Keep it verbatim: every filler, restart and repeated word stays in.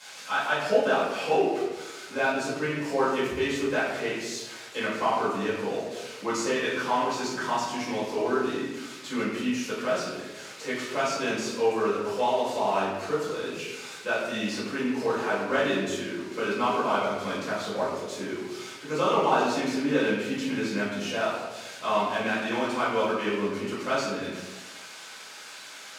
I, I hold out hope that the Supreme Court, if faced with that case in a proper vehicle, would say that Congress's constitutional authority to impeach the president takes precedence over the qualified privilege that the Supreme Court had read into, but is not provided by the plain text of Article two. Because otherwise, it seems to me that impeachment is an empty shell, um, and that the only time we'll ever be able to impeach a president